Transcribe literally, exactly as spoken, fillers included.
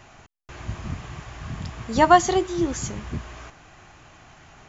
я вас родился